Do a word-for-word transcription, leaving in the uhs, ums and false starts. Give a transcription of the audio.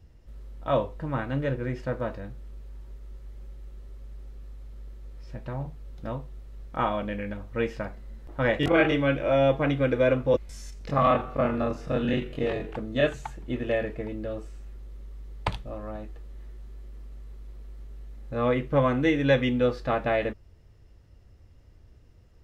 Oh, come on, I'm getting a restart button. Settle? No? Oh, no, no, no. Restart. Okay. இப்போ நீ பண்ணி கொண்டு வரும்போது start பண்ண சொல்லி கேட்கும். எஸ், இதில் இருக்கு விண்டோஸ். ஆல்ரைட். இப்போ வந்து இதில் விண்டோஸ் ஸ்டார்ட் ஆகிடும்.